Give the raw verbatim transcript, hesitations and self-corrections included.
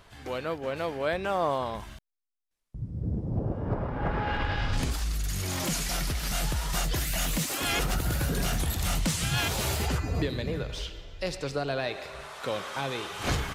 Bueno, bueno, bueno. Bienvenidos. Esto es Dale Like con Adi.